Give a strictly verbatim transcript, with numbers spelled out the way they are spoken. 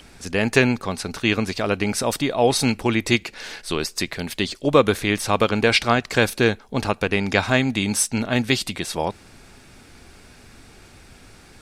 Die Präsidentin konzentrieren sich allerdings auf die Außenpolitik. So ist sie künftig Oberbefehlshaberin der Streitkräfte und hat bei den Geheimdiensten ein wichtiges Wort.